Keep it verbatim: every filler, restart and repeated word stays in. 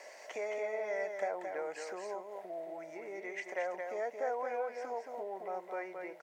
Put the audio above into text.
Kėtau dosuku, ir ištraukė tau jau suku labai